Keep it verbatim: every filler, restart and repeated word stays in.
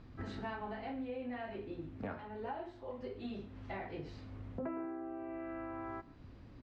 Dus we gaan van de M J naar de I. Ja. En we luisteren of de I er is.